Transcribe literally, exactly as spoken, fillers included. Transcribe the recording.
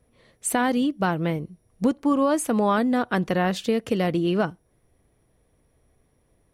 સારી બારમેન ભૂતપૂર્વ સમોઆનના આંતરરાષ્ટ્રીય ખેલાડી એવા